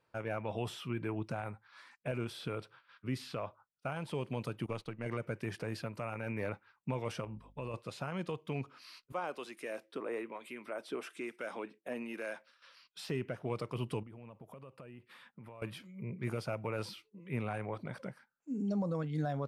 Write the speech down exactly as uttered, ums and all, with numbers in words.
Skandinávjában hosszú idő után először vissza táncolt, mondhatjuk azt, hogy meglepetésre, hiszen talán ennél magasabb adatra számítottunk. Változik-e ettől a jegybank inflációs képe, hogy ennyire szépek voltak az utóbbi hónapok adatai, vagy igazából ez inline volt nektek? Nem mondom, hogy inline volt,